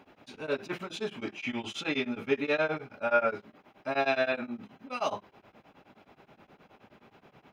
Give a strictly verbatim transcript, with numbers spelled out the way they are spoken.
uh, differences, which you'll see in the video, uh, and well,